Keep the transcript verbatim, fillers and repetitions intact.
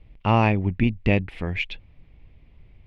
I would be dead first.